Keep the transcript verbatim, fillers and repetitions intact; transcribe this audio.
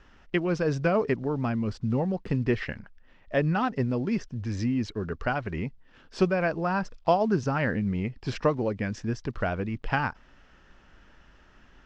It was as though it were my most normal condition, and not in the least disease or depravity, so that at last all desire in me to struggle against this depravity passed.